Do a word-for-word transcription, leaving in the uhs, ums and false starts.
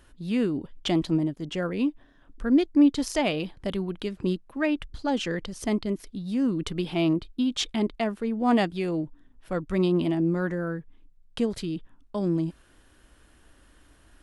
You, gentlemen of the jury, permit me to say that it would give me great pleasure to sentence you to be hanged, each and every one of you, for bringing in a murderer guilty only